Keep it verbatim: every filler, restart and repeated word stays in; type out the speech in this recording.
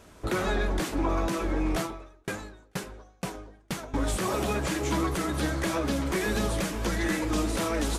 Мало вина. Мой сон по чуть-чуть утекал. Видел свет, твои глаза.